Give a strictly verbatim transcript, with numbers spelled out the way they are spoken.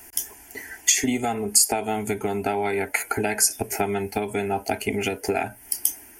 Śliwa nad stawem wyglądała jak kleks atramentowy na takimże tle.